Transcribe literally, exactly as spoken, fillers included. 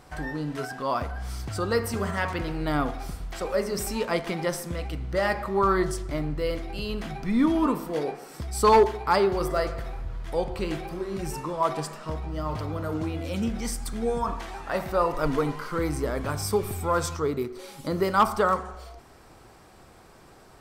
to win this guy. So let's see what's happening now. So as you see, I can just make it backwards and then in. Beautiful. So I was like, okay, please God, just help me out, I want to win. And he just won. I felt I'm going crazy. I got so frustrated. And then after